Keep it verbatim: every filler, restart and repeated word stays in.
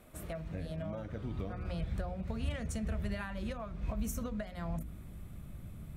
Ostia un pochino. Eh, manca tutto? Ammetto, un pochino il centro federale. Io ho vissuto bene a Ostia.